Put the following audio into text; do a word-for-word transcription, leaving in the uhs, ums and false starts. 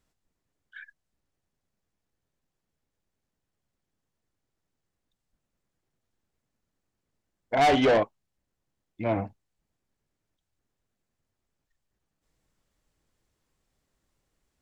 Aí, ó. Não.